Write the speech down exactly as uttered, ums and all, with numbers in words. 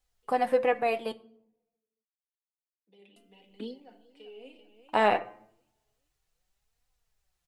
Quando eu fui pra Berlim. Ber- Berlim, ok. É,